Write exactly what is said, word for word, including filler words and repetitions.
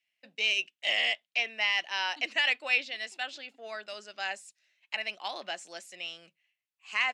big uh, in that uh, in that equation, especially for those of us, and I think all of us listening, have